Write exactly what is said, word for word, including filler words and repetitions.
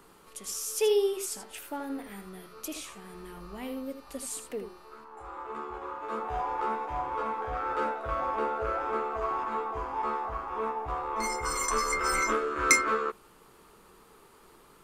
To see such fun, and the dish ran away with the spoon.